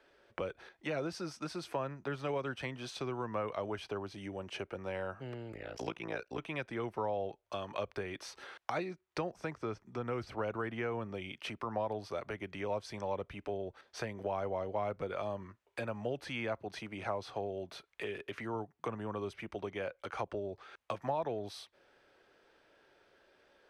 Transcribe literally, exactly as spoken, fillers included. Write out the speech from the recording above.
But yeah, this is this is fun. There's no other changes to the remote. I wish there was a U one chip in there. Mm, yes. Looking at looking at the overall um, updates, I don't think the the no thread radio and the cheaper models that big a deal. I've seen a lot of people saying why, why, why, but um, in a multi-Apple T V household, if you're going to be one of those people to get a couple of models,